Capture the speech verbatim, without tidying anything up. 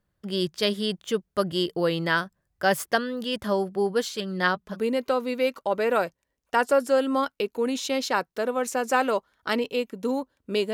ꯒꯤ ꯆꯍꯤ ꯆꯨꯞꯄꯒꯤ ꯑꯣꯏꯅ ꯀꯁꯇꯝꯒꯤ ꯊꯧꯄꯨꯕꯁꯤꯡꯅ अभिनेतो विवेक ओबेरॉय, ताचो जल्म एकुणीश्शें शात्तर वर्सा जालो आनी एक धूव मेघना